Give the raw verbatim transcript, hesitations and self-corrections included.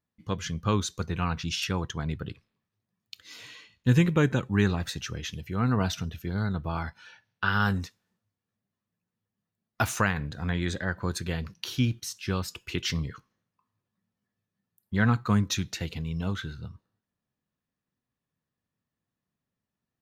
publishing posts, but they don't actually show it to anybody. Now think about that real life situation. If you're in a restaurant, if you're in a bar, and a friend, and I use air quotes again, keeps just pitching you, you're not going to take any notice of them.